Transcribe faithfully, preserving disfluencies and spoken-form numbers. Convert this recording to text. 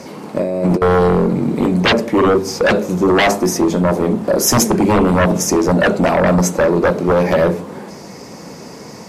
And uh, in that period, at the last decision of him, uh, since the beginning of the season, at now, I must tell you that we have